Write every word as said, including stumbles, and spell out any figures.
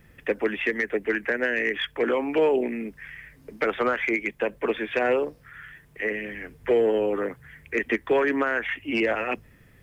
Esta policía metropolitana es Colombo, un personaje que está procesado eh, por este coimas y a